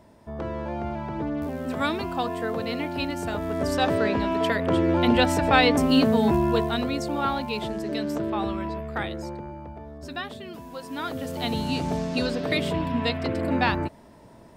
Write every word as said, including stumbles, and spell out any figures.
The Roman culture would entertain itself with the suffering of the church and justify its evil with unreasonable allegations against the followers of Christ. Sebastian was not just any youth. He was a Christian convicted to combat the